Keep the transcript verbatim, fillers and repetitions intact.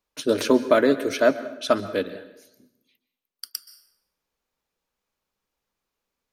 Del seu pare Josep Sampere.